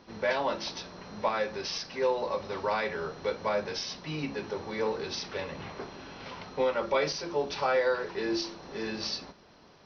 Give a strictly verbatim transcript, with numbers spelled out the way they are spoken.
balanced by the skill of the rider, but by the speed that the wheel is spinning. When a bicycle tire is is